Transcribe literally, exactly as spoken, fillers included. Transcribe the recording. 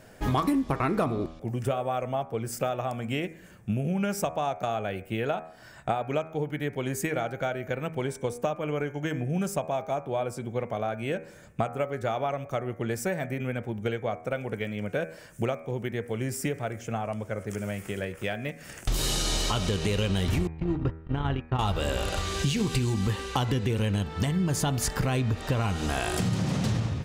මගෙන් පටන් ගමු. කුඩු ජාවාර්මා පොලිස් රාලහාමගේ මුහුණ සපා කාලයි කියලා බුලත් කොහොපිටිය පොලිසිය රාජකාරී කරන පොලිස් කොස්තාපල්වරයෙකුගේ මුහුණ සපා කා තුවාල සිදු කර පලා ගිය මද්‍රව්‍ය ජාවාරම් කරුවෙකු ලෙස හැඳින්වෙන පුද්ගලයෙකු අත්අඩංගුවට ගැනීමට බුලත් කොහොපිටිය පොලිසිය පරීක්ෂණ ආරම්භ කර තිබෙනවායි කියලායි කියන්නේ. අද දෙරණ YouTube නාලිකාව YouTube අද දෙරණ දැන්ම සබ්ස්ක්‍රයිබ් කරන්න.